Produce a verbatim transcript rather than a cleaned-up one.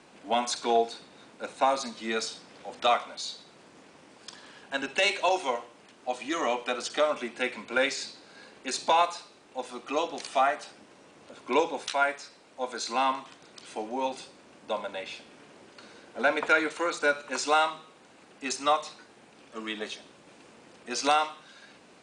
once called A Thousand Years of Darkness. And the takeover of Europe that is currently taking place is part of a global fight, a global fight of Islam for world domination. And let me tell you first that Islam is not a religion. Islam